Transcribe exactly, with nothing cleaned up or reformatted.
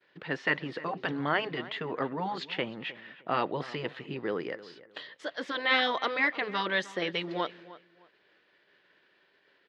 has said he's open-minded to a rules change. Uh, we'll see if he really is. So, so now American voters say they want